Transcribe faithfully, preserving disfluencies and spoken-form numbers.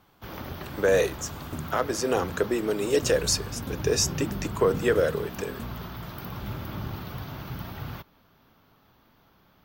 Beidz. Abi zinām, ka biji manī ieķērusies, bet es tik tikko ievēroju tevi.